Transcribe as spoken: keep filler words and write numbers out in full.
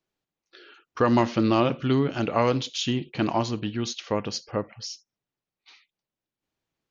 Bromophenol blue and orange tea can also be used for this purpose.